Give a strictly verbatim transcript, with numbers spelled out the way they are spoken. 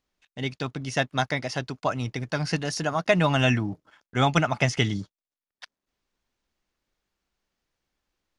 And then kita pergi sat- makan kat satu pot ni. Tengah-tengah sedap-sedap makan, diorang lalu. Diorang pun nak makan sekali.